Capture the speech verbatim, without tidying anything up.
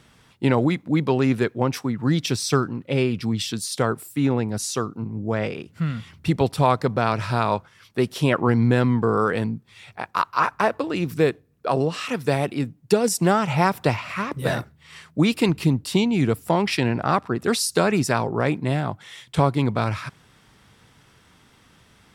You know, we we believe that once we reach a certain age, we should start feeling a certain way. Hmm. People talk about how they can't remember, and I, I believe that a lot of that, it does not have to happen. Yeah. We can continue to function and operate. There's studies out right now talking about how